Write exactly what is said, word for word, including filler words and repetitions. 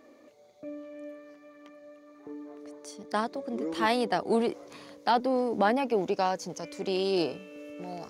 그치. 나도 근데 다행이다. 우리 나도 만약에 우리가 진짜 둘이 뭐